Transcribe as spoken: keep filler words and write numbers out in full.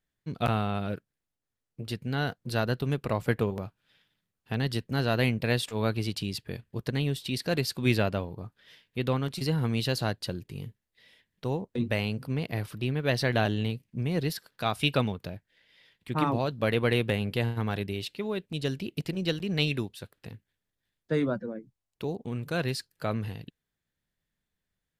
आ, जितना ज़्यादा तुम्हें प्रॉफिट होगा, है ना, जितना ज़्यादा इंटरेस्ट होगा किसी चीज़ पे, उतना ही उस चीज़ का रिस्क भी ज़्यादा होगा। ये दोनों चीज़ें हमेशा साथ चलती हैं। तो भाई। बैंक में एफडी में पैसा डालने में रिस्क काफ़ी कम होता है, क्योंकि हाँ, बहुत बड़े बड़े बैंक हैं हमारे देश के, वो इतनी जल्दी इतनी जल्दी नहीं डूब सकते हैं। सही बात है भाई। तो उनका रिस्क कम है।